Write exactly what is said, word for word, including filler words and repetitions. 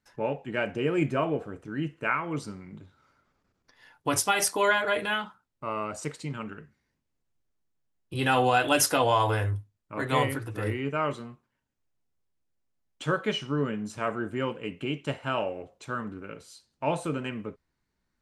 Well, you got Daily Double for three thousand. What's my score at right now? Uh, sixteen hundred. You know what? Let's go all in. We're going Okay, for the big. three thousand. Turkish ruins have revealed a gate to hell termed this. Also the name of a